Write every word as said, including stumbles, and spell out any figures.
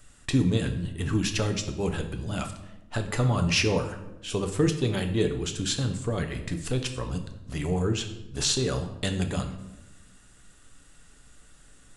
Two men, in whose charge the boat had been left, had come on shore, so the first thing I did was to send Friday to fetch from it the oars, the sail, and the gun.